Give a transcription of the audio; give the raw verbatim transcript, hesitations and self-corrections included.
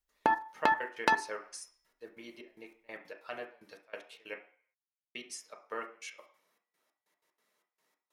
Prior to his arrest, the media nicknamed the unidentified killer "Beast of Birkenstock".